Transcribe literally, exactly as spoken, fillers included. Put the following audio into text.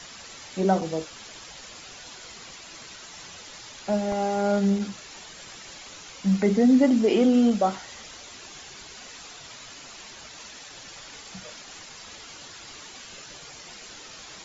يلخبط. أم... بتنزل بإيه البحر؟